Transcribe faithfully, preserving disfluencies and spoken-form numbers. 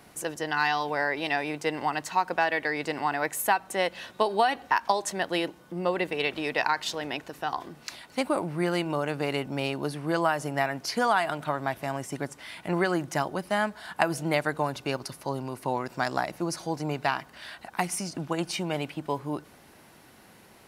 of denial where, you know, you didn't want to talk about it or you didn't want to accept it. But what ultimately motivated you to actually make the film? I think what really motivated me was realizing that until I uncovered my family secrets and really dealt with them, I was never going to be able to fully move forward with my life. It was holding me back. I see way too many people who